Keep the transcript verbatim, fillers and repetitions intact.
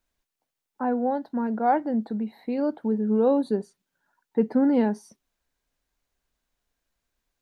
I want my garden to be filled with roses, petunias.